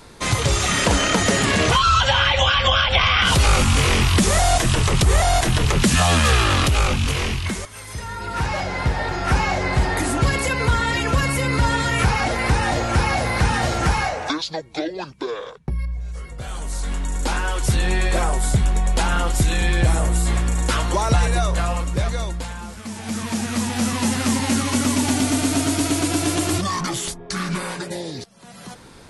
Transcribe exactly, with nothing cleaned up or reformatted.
There's no going back. Bounce, bounce, bounce, bounce, bounce. I'm Why let go? Let go.